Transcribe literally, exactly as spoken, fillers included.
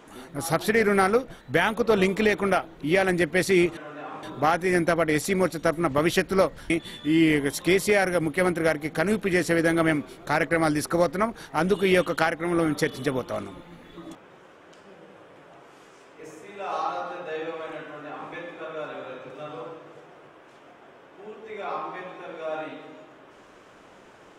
Subsidy రుణాలు బ్యాంకుతో link లేకుండా ఇవ్వాలని చెప్పేసి భారతీయ జనతా పార్టీ ఎస్సీ మోర్చా తరఫున భవిష్యత్తులో ఈ కేసీఆర్ ముఖ్యమంత్రి గారికి కనువిప్పు చేసే విధంగా మేము కార్యక్రమాలు తీసుకుపోతున్నాం. అందుకు ఈ యొక్క కార్యక్రమంలో మేము చర్చించబోతా ఉన్నాం. పూర్తిగా అంబేద్కర్ గారి